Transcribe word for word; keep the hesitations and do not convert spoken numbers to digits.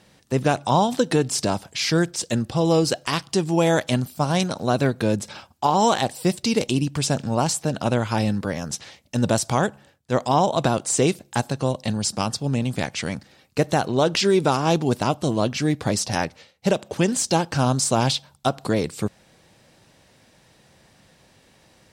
They've got all the good stuff, shirts and polos, activewear, and fine leather goods, all at fifty to eighty percent less than other high-end brands. And the best part? They're all about safe, ethical, and responsible manufacturing. Get that luxury vibe without the luxury price tag. Hit up quince.com slash upgrade for